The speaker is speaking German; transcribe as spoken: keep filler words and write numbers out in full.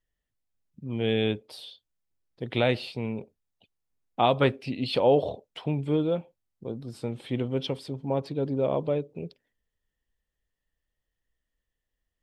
mit der gleichen Arbeit, die ich auch tun würde, weil das sind viele Wirtschaftsinformatiker, die da arbeiten.